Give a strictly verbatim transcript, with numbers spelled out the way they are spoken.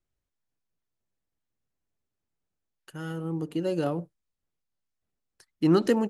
Caramba, que legal. E não tem